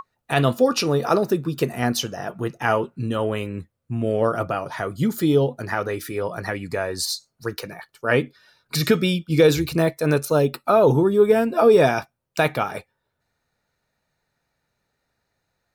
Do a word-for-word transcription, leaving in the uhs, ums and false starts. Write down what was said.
And unfortunately, I don't think we can answer that without knowing more about how you feel and how they feel and how you guys reconnect, right? Because it could be you guys reconnect and it's like, oh, who are you again? Oh, yeah, that guy.